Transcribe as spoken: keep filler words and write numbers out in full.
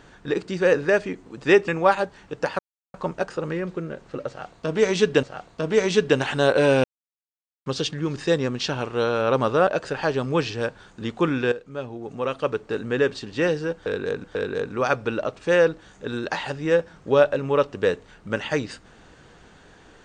الاكتفاء الذاتي ذات واحد، التحكم اكثر ما يمكن في الاسعار. طبيعي جدا طبيعي جدا. احنا آه خمسة عشر اليوم الثانية من شهر رمضان أكثر حاجة موجهة لكل ما هو مراقبة الملابس الجاهزة، لعب الأطفال، الأحذية والمرطبات، من حيث